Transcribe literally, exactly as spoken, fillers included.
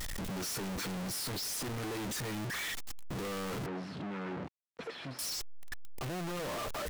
in the same thing. It's so stimulating. The, the you know, it's just, I don't know. I,